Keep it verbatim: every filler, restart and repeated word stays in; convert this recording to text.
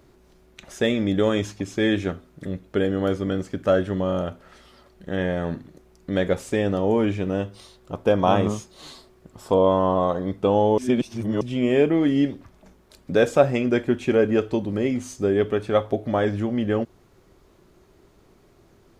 cem milhões que seja, um prêmio mais ou menos que está de uma é, Mega Sena hoje, né? Até mais. Uhum. Só, então, se eles tivessem meu dinheiro e dessa renda que eu tiraria todo mês, daria para tirar pouco mais de um milhão